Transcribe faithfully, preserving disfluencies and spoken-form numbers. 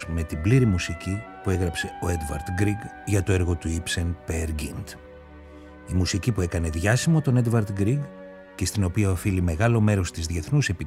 με την πλήρη μουσική που έγραψε ο Edvard Grieg για το έργο του Ibsen Peer Gynt. Η μουσική που έκανε διάσημο τον Edvard Grieg και στην οποία οφείλει μεγάλο μέρος της διεθνούς επιτυχίας